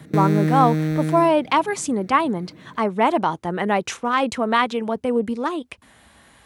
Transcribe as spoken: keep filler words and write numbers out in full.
Long ago, before I had ever seen a diamond, I read about them and I tried to imagine what they would be like.